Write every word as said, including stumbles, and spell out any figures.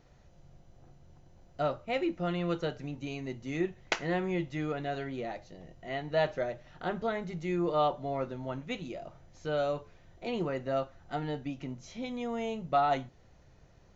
Oh, hey everybody, what's up? It's me, Dane the Dude, and I'm here to do another reaction. And that's right, I'm planning to do uh, more than one video. So, anyway though, I'm going to be continuing by